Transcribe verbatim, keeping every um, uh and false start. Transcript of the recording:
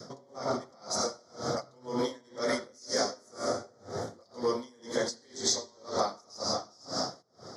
non parla di pasta, la colonia di Barilla si alza, la colonia di Gaspesi sotto la pasta si alza.